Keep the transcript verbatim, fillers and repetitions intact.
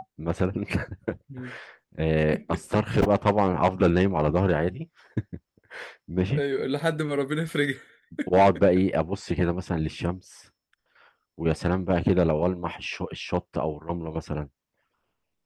مثلا. مم. آه، استرخي بقى طبعا، افضل نايم على ظهري عادي. ماشي. ايوه لحد ما ربنا يفرجها. واقعد بقى ايه، ابص كده مثلا للشمس. ويا سلام بقى كده لو المح الش- الشط او الرمله مثلا.